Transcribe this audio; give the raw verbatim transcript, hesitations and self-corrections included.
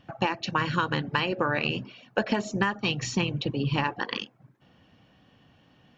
back to my home in Mayberry because nothing seemed to be happening.